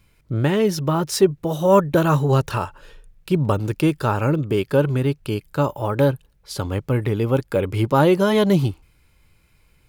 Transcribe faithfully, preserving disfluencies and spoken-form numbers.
मैं इस बात से बहुत डरा हुआ था कि बंद के कारण बेकर मेरे केक का ऑर्डर समय पर डिलीवर कर भी पाएगा या नहीं।